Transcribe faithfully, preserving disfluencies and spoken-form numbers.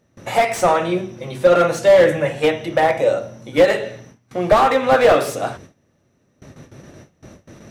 hex on you and you fell down the stairs and they hipped you back up. You get it? Wingardium Leviosa.